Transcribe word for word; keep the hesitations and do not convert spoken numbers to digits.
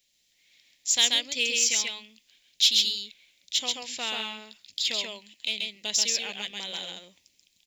Simon Tae-seong, Chi, Chong Fa Keong, and Bashir Ahmad Malal.